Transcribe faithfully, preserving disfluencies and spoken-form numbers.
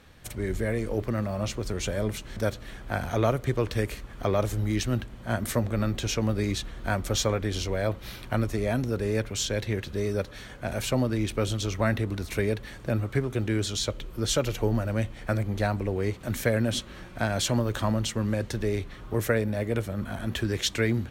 To be very open and honest with ourselves, that uh, a lot of people take a lot of amusement um, from going into some of these um, facilities as well. And at the end of the day, it was said here today that uh, if some of these businesses weren't able to trade, then what people can do is they sit, they sit at home anyway and they can gamble away. In fairness, uh, some of the comments were made today were very negative and, and to the extreme.